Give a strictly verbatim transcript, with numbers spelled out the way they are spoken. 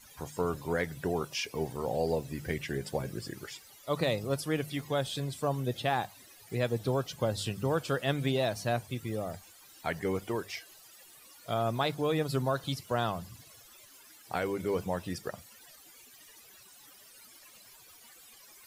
prefer Greg Dortch over all of the Patriots wide receivers. Okay, let's read a few questions from the chat. We have a Dortch question. Dortch or M V S, half P P R? I'd go with Dortch. Uh, Mike Williams or Marquise Brown? I would go with Marquise Brown.